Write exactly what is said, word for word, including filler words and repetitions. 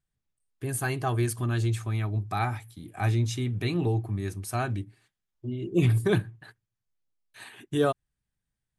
Pensar em talvez quando a gente for em algum parque, a gente ir bem louco mesmo, sabe? E,